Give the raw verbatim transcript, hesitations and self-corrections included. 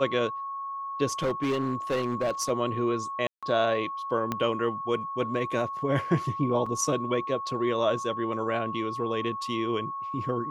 like a dystopian thing that someone who is anti-sperm donor would would make up, where you all of a sudden wake up to realize everyone around you is related to you and you're